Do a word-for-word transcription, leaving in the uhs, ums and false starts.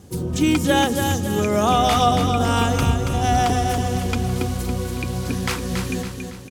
Jesus, you're all I